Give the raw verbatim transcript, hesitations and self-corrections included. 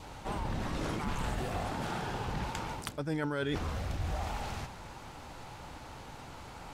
I think I'm ready.